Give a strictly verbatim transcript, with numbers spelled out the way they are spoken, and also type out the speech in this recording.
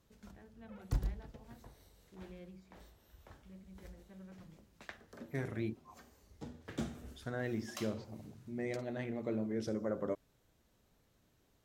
Esta es la envoltura de las hojas y huele delicioso. Definitivamente se lo recomiendo. Qué rico. Suena delicioso. Me dieron ganas de irme a Colombia solo para probar.